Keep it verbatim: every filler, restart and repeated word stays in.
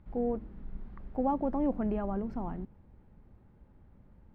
กูกูว่ากูต้องอยู่คนเดียววะลูกศร